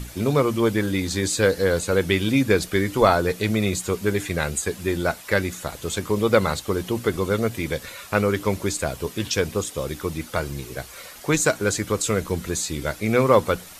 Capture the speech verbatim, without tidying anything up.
Il numero due dell'ISIS eh, sarebbe il leader spirituale e ministro delle finanze della Califfato. Secondo Damasco, le truppe governative hanno riconquistato il centro storico di Palmira. Questa è la situazione complessiva. In Europa